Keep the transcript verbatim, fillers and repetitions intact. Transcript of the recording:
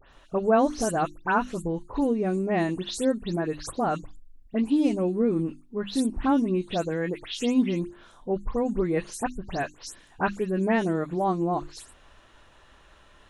A well-set-up, affable, cool young man disturbed him at his club, and he and O'Roon were soon pounding each other and exchanging opprobrious epithets after the manner of long-lost